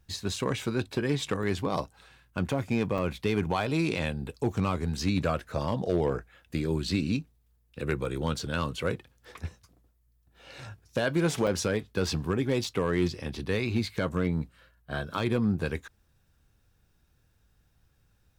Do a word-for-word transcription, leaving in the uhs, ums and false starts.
It's the source for the today's story as well. I'm talking about David Wiley and Okanagan Z dot com, or the O Z. Everybody wants an ounce, right? Fabulous website, does some really great stories, and today he's covering an item that occurred